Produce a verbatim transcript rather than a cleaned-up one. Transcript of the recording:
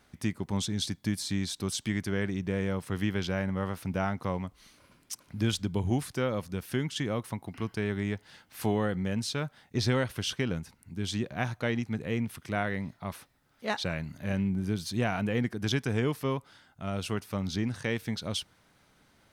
kritiek op onze instituties, tot spirituele ideeën over wie we zijn en waar we vandaan komen. Dus de behoefte of de functie ook van complottheorieën voor mensen is heel erg verschillend. Dus je, eigenlijk kan je niet met één verklaring af ja. zijn. En dus ja, aan de ene kant, er zitten heel veel uh, soort van zingevingsaspecten